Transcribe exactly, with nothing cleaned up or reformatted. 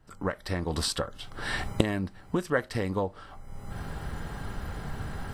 rectangle to start. And with rectangle,